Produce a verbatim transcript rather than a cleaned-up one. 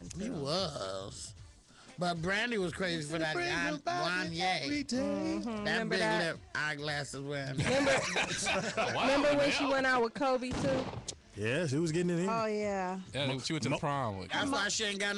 He was. But Brandy was crazy for that Wanye. Mm-hmm. That big that? lip eyeglasses wearing. Remember, wow, remember when she went out with Kobe too? Yeah, she was getting it in. Oh yeah. Yeah, she went to the prom with. That's why she ain't got